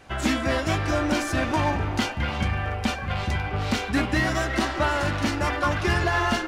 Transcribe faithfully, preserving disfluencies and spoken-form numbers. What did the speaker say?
Tu verrais comme c'est beau d'aider un copain qui n'attend que la